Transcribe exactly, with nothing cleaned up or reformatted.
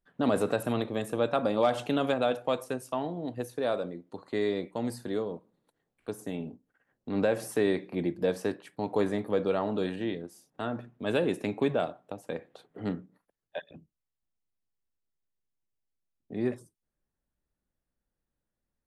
Não, mas até semana que vem você vai estar bem. Eu acho que na verdade pode ser só um resfriado, amigo, porque como esfriou, tipo assim, não deve ser gripe, deve ser tipo uma coisinha que vai durar um, dois dias, sabe? Mas é isso, tem que cuidar, tá certo. Uhum. Isso.